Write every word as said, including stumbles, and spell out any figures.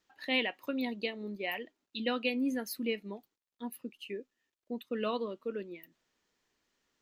Après la Première Guerre mondiale, il organise un soulèvement, infructueux, contre l'ordre colonial.